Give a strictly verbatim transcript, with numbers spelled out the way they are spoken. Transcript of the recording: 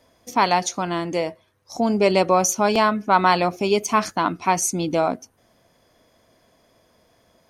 فلج کننده، خون به لباسهایم و ملافه تختم پس میداد.